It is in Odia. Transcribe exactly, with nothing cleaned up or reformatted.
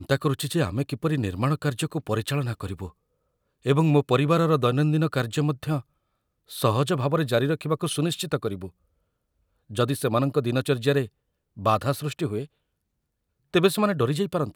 ଚିନ୍ତା କରୁଛି ଯେ ଆମେ କିପରି ନିର୍ମାଣ କାର୍ଯ୍ୟକୁ ପରିଚାଳନା କରିବୁ, ଏବଂ ମୋ ପରିବାରର ଦୈନନ୍ଦିନ କାର୍ଯ୍ୟ ମଧ୍ୟ ସହଜ ଭାବରେ ଜାରି ରଖିବାକୁ ସୁନିଶ୍ଚିତ କରିବୁ। ଯଦି ସେମାନଙ୍କ ଦିନଚର୍ଯ୍ୟାରେ ବାଧା ସୃଷ୍ଟି ହୁଏ, ତେବେ ସେମାନେ ଡରିଯାଇପାରନ୍ତି।